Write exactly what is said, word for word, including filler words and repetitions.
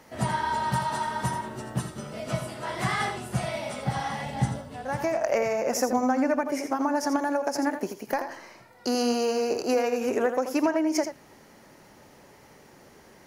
La verdad que eh, el segundo año que participamos en la Semana de la Educación Artística y, y, y recogimos la iniciativa.